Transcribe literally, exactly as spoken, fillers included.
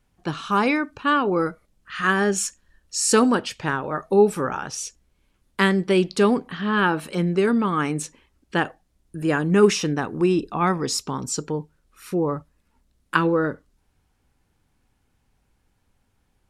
The higher power has so much power over us, and they don't have in their minds that the uh, notion that we are responsible for our